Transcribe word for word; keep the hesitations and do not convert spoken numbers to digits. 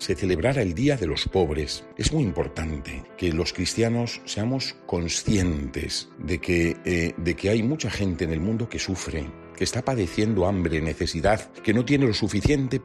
se celebrara el Día de los Pobres. Es muy importante que los cristianos seamos conscientes de que, eh, de que hay mucha gente en el mundo que sufre, que está padeciendo hambre, necesidad, que no tiene lo suficiente